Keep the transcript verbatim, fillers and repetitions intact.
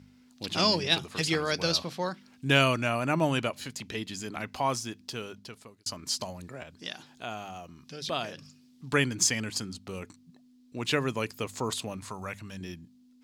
Which oh, I'm yeah. Have you read well. those before? No, no. And I'm only about fifty pages in. I paused it to, to focus on Stalingrad. Yeah. Um, those but are good. Brandon Sanderson's book, whichever, like the first one for recommended